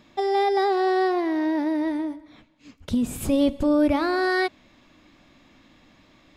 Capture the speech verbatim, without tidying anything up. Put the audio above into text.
किस्से पुराने